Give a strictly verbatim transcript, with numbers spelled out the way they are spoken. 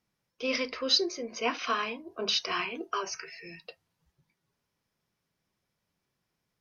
Die Retuschen sind sehr fein und steil ausgeführt.